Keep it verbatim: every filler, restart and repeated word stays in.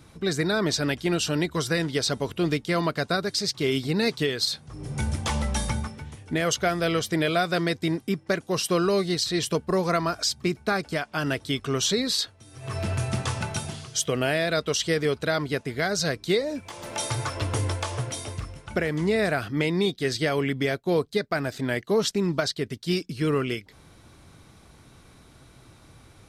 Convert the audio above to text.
Όπλες δυνάμεις, ανακοίνωσε ο Νίκος Δένδιας, αποκτούν δικαίωμα κατάταξης και οι γυναίκες. Νέο σκάνδαλο στην Ελλάδα με την υπερκοστολόγηση στο πρόγραμμα Σπιτάκια Ανακύκλωσης. Στον αέρα το σχέδιο Τραμπ για τη Γάζα και... πρεμιέρα με νίκες για Ολυμπιακό και Παναθηναϊκό στην μπασκετική EuroLeague.